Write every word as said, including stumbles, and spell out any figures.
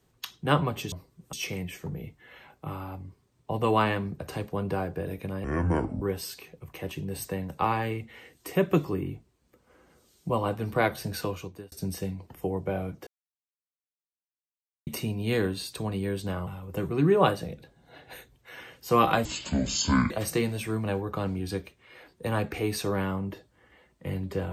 not much has changed for me. Um, although I am a type one diabetic and I am at risk of catching this thing, I typically, well, I've been practicing social distancing for about eighteen years, twenty years now, uh, without really realizing it. So I, I stay in this room and I work on music and I pace around and uh,